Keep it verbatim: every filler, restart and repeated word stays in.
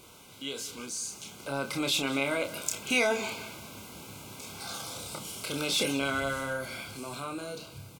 Yes, please. Uh, Commissioner Merritt? Here. Commissioner Mohammed?